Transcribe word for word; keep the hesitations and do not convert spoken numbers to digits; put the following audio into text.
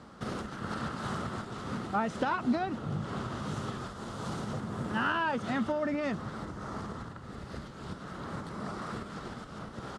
All right, stop, good. Nice, and forward again.